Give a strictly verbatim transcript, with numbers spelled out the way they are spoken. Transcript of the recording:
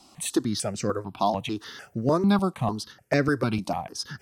to be some sort of apology. One never comes. Everybody dies.